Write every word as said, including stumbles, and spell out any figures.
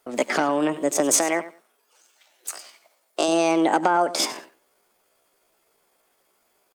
of the cone that's in the center. And about